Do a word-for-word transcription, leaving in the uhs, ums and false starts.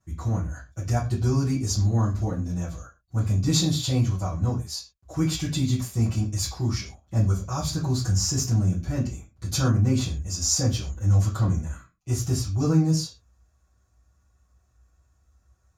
Corner. Adaptability is more important than ever. When conditions change without notice, quick strategic thinking is crucial, and with obstacles consistently impending, determination is essential in overcoming them. It's this willingness